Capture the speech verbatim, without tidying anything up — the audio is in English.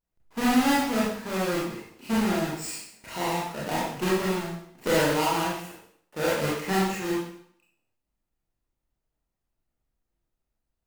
Whenever heard humans talk about giving their life for a country,